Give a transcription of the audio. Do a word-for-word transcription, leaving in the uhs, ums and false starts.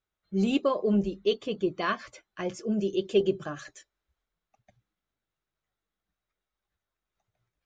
Lieber um die Ecke gedacht als um die Ecke gebracht.